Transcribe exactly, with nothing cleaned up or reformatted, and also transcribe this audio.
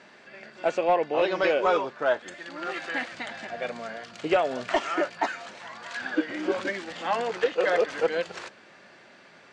That's a lot of blood. I think I make flow with crackers. I got them right. You got one. Oh, but these crackers are good.